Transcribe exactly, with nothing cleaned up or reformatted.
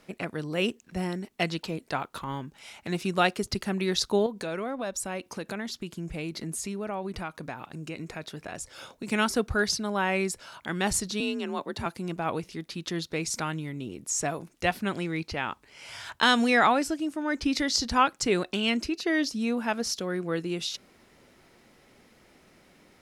at relate then educate dot com. And if you'd like us to come to your school, go to our website, click on our speaking page, and see what all we talk about and get in touch with us. We can also personalize our messaging and what we're talking about with your teachers based on your needs. So definitely reach out. Um, we are always looking for more teachers to talk to, and teachers, you have a story worthy of sharing.